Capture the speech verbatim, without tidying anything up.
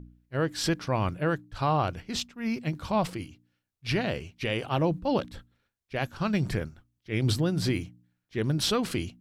Eric Citron, Eric Todd, History and Coffee, Jay, J. Otto Bullitt, Jack Huntington, James Lindsay, Jim and Sophie,